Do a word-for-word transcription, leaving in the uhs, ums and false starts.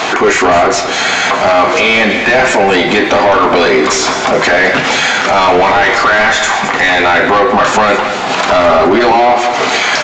push rods, um, and definitely get the harder blades, okay? Uh, when I crashed and I broke my front uh, wheel off,